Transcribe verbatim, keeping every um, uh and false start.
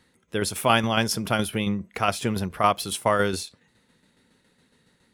there's a fine line sometimes between costumes and props as far as